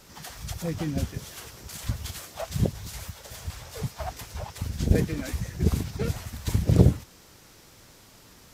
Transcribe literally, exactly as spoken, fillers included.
最低になってる。最低になってる。